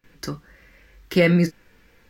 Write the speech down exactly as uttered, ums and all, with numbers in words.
che è misurato